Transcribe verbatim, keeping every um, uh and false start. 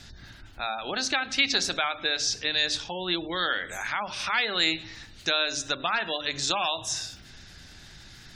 Uh, what does God teach us about this in His holy word? How highly does the Bible exalt